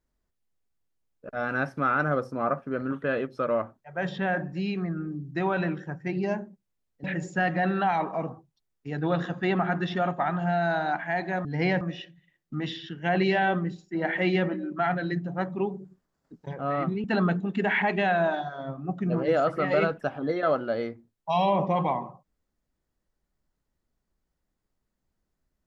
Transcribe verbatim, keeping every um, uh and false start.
انا اسمع عنها بس ما اعرفش بيعملوا فيها ايه بصراحة. يا باشا دي من الدول الخفيه اللي تحسها جنه على الارض. هي دول خفيه ما حدش يعرف عنها حاجه، اللي هي مش مش غاليه، مش سياحيه بالمعنى اللي انت فاكره. انت اه. فاهمني؟ انت لما تكون كده حاجه ممكن طب هي اصلا نسميها بلد ايه. ساحلية ولا ايه؟ اه طبعا.